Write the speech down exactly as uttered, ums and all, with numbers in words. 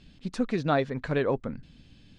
He took his knife and cut it open.